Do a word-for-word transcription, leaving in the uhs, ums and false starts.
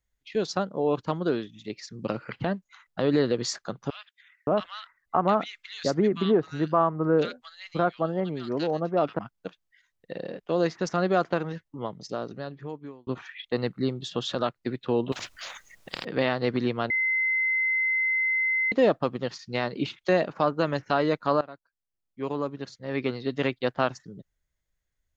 içiyorsan o ortamı da özleyeceksin bırakırken. Yani öyle de bir sıkıntı var. Ama ya bir biliyorsun bir bağımlılığı bırakmanın en iyi yolu ona bir alternatif. E, dolayısıyla sana bir alternatif bulmamız lazım. Yani bir hobi olur, işte ne bileyim bir sosyal aktivite olur e, veya ne bileyim hani bir de yapabilirsin. Yani işte fazla mesaiye kalarak yorulabilirsin. Eve gelince direkt yatarsın.